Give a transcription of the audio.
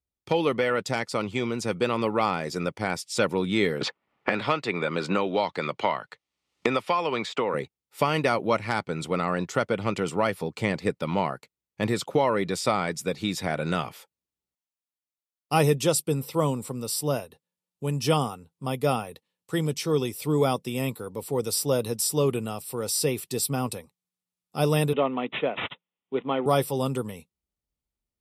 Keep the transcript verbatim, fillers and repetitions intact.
Polar bear attacks on humans have been on the rise in the past several years, and hunting them is no walk in the park. In the following story, find out what happens when our intrepid hunter's rifle can't hit the mark, and his quarry decides that he's had enough. I had just been thrown from the sled, when John, my guide, prematurely threw out the anchor before the sled had slowed enough for a safe dismounting. I landed on my chest, with my rifle under me.